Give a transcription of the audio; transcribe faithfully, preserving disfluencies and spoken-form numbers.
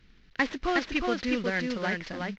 I suppose, I suppose people, people do learn to like them. Like